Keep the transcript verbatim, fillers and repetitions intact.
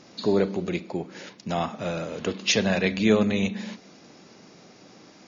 Českou republiku, na dotčené regiony.